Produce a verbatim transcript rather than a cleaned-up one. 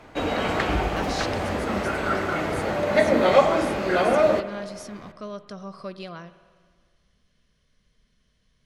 Že som okolo toho chodila.